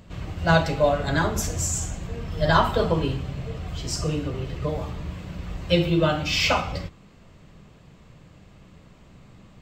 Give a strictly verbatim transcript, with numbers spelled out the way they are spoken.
Lal Tagore announces that after Holi, she's going away to Goa. Everyone is shocked.